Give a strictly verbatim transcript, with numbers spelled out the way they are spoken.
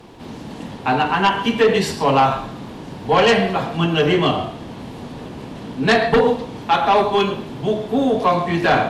Anak-anak kita di sekolah bolehlah menerima netbook ataupun buku komputer